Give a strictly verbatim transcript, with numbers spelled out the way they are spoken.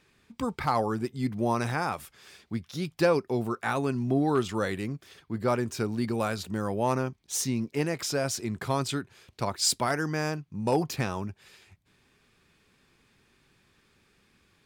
superpower that you'd want to have. We geeked out over Alan Moore's writing. We got into legalized marijuana, seeing I N X S in concert, talked Spider-Man, Motown,